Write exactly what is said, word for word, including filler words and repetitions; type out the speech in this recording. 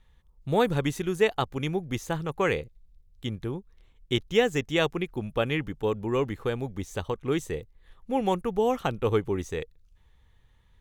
মই ভাবিছিলো যে আপুনি মোক বিশ্বাস নকৰে কিন্তু এতিয়া যেতিয়া আপুনি কোম্পানীৰ বিপদবোৰৰ বিষয়ে মোক বিশ্বাসত লৈছে, মোৰ মনটো বৰ শান্ত হৈ পৰিছে।